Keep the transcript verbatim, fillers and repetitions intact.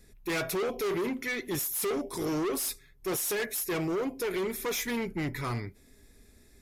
Der tote Winkel ist so groß, dass selbst der Mond darin verschwinden kann.